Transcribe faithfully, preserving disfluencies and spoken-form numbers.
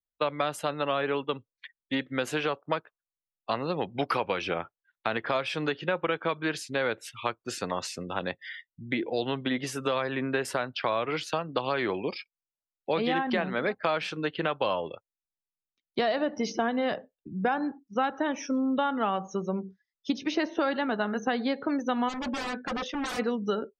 "Ben senden ayrıldım." deyip mesaj atmak, anladın mı? Bu kabaca. Hani karşındakine bırakabilirsin. Evet, haklısın aslında. Hani bir onun bilgisi dahilinde sen çağırırsan daha iyi olur. O E, gelip yani. gelmemek karşındakine bağlı. Ya evet işte hani ben zaten şundan rahatsızım. Hiçbir şey söylemeden mesela yakın bir zamanda bir arkadaşım ayrıldı.